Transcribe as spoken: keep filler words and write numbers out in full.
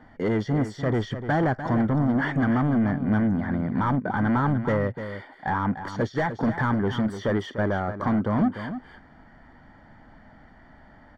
جنس شرج بلا كوندوم نحن ما من يعني ما عم انا ما عم عم بشجعكم تعملوا جنس شرج بلا كوندوم،